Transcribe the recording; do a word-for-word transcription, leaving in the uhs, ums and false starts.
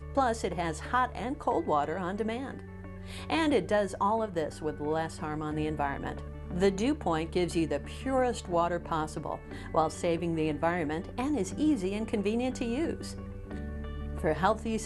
Plus, it has hot and cold water on demand. And it does all of this with less harm on the environment. The Dew Point gives you the purest water possible while saving the environment and is easy and convenient to use. For healthy